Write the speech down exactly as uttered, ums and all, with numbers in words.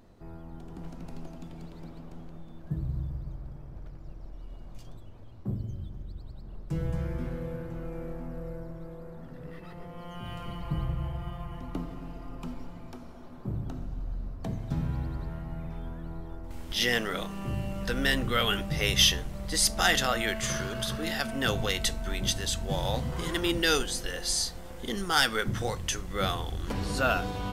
General, the men grow impatient. Despite all your troops, we have no way to breach this wall. The enemy knows this. In my report to Rome... Sir,